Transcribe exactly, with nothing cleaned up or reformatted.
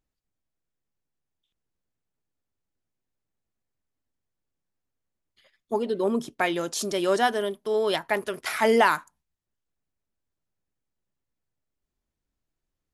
거기도 너무 기빨려. 진짜 여자들은 또 약간 좀 달라.